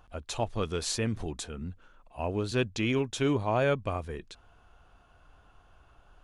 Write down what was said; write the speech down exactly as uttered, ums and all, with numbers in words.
atop of the simpleton, I was a deal too high above it.